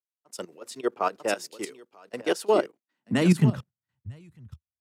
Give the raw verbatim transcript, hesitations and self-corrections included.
on what's in your podcast queue. And guess what? Now you can. Now you can.